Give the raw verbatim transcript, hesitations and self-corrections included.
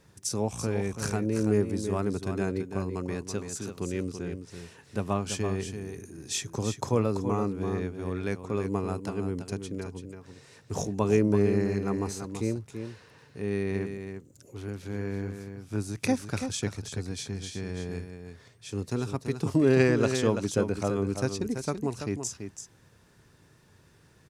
צרוך תכנים ויזואליים, אתה יודע, אני כל הזמן מייצר סרטונים, זה דבר שקורה כל הזמן ועולה כל הזמן לאתרים, ומצד שני אנחנו מחוברים למסקים, וזה כיף ככה שקט כזה שנותן לך פתאום לחשוב מצד אחד, ומצד שני קצת מלחיץ.